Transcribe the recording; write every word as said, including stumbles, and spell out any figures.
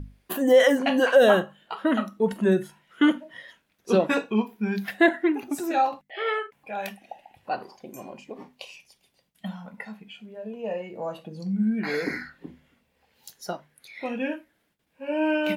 Upnüt. So. Upnüt. Das ist ja auch geil. Warte, ich trinke nochmal einen Schluck. Oh, mein Kaffee ist schon wieder leer, ey. Oh, ich bin so müde. So. Warte.